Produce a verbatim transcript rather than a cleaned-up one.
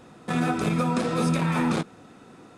Big old sky.